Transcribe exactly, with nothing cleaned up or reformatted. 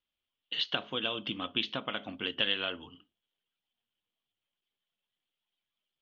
Esta fue la última pista para completar el álbum.